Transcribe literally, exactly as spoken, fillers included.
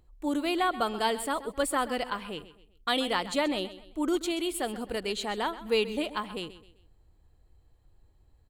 पूर्वेला बंगालचा उपसागर आहे आणि राज्याने पुडुचेरी संघप्रदेशाला वेढले आहे.